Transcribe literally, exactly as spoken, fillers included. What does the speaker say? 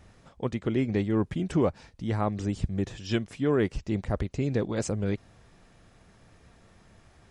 Und die Kollegen der European Tour, die haben sich mit Jim Furyk, dem Kapitän der U S-Amerikaner,